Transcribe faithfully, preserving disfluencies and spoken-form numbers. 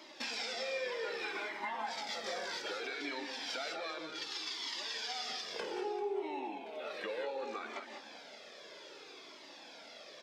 Go Daniel, day one. Ooh, go on, mate.